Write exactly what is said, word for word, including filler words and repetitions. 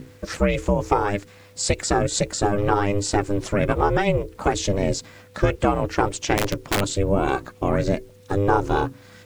three four five, six zero six zero nine seven three. But my main question is, could Donald Trump's change of policy work, or is it another